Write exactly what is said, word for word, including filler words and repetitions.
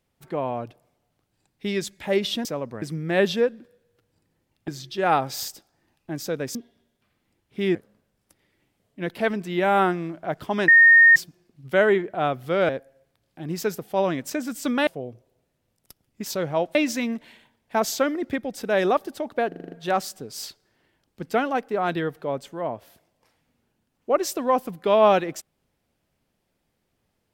of God. He is patient, celebrate. He is measured, is just, and so they hear. You know, Kevin DeYoung uh, comments this very uh, verse, and he says the following. It says it's amazing. He's so helpful. Amazing how so many people today love to talk about justice, but don't like the idea of God's wrath. What is the wrath of God?